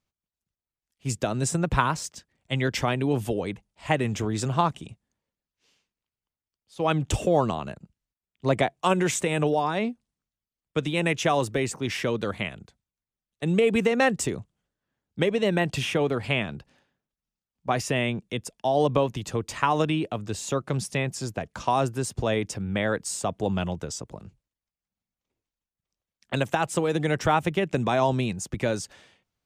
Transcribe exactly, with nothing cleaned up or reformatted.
He's done this in the past, and you're trying to avoid head injuries in hockey. So I'm torn on it. Like, I understand why, but the N H L has basically showed their hand. And maybe they meant to. Maybe they meant to show their hand by saying it's all about the totality of the circumstances that caused this play to merit supplemental discipline. And if that's the way they're going to traffic it, then by all means, because